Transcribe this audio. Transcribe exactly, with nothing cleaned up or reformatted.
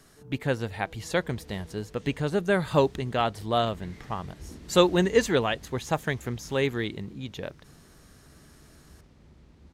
because of happy circumstances, but because of their hope in God's love and promise. So when the Israelites were suffering from slavery in Egypt,